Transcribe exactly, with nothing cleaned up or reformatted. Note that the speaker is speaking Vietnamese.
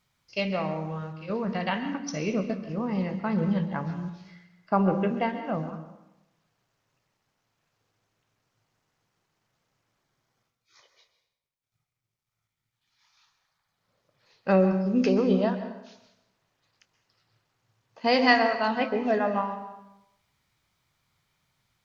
scandal mà kiểu người ta đánh bác sĩ rồi các kiểu, hay là có những hành động không được đứng đắn rồi á. Ừ, cũng kiểu gì á. Thế tao tao thấy cũng hơi lo lo.